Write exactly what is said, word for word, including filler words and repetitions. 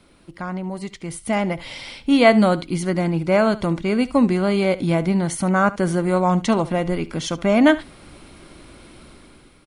i muzičke scene i jedno od izvedenih dela tom prilikom bila je jedina sonata za violončelo Frederika Chopina.